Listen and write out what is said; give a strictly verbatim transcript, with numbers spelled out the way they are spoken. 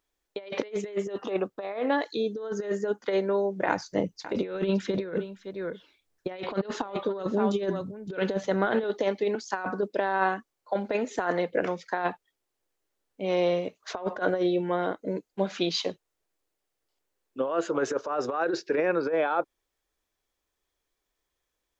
E aí três vezes eu treino perna e duas vezes eu treino braço, né? Superior e inferior. inferior. E aí quando eu falto algum dia durante a semana, eu tento ir no sábado pra compensar, né? Pra não ficar é, faltando aí uma, uma ficha. Nossa, mas você faz vários treinos, hein?